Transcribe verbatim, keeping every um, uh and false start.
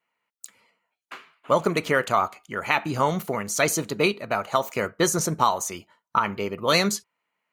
Welcome to Care Talk, your happy home for incisive debate about healthcare business and policy. I'm David Williams.